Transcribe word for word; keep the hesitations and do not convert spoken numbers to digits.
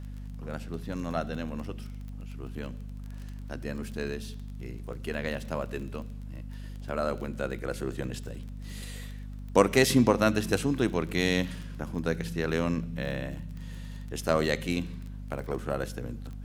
porque la solución no la tenemos nosotros, la solución la tienen ustedes, y cualquiera que haya estado atento eh, se habrá dado cuenta de que la solución está ahí. ¿Por qué es importante este asunto y por qué la Junta de Castilla y León eh, está hoy aquí para clausurar este evento?